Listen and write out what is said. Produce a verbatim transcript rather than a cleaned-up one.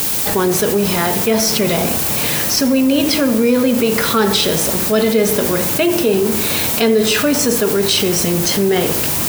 ones that we had yesterday. So we need to really be conscious of what it is that we're thinking and the choices that we're choosing to make.